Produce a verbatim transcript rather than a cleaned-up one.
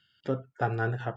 ก็ตามนั้นนะครับ